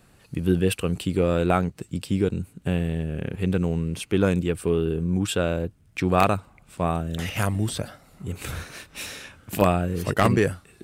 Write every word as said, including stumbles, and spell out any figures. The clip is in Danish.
Vi ved, at Vestrøm kigger langt i kikkerten. Øh, henter nogle spillere ind. De har fået Musa Juvara fra... Øh, Herr Musa. Jamen, fra, fra Gambia.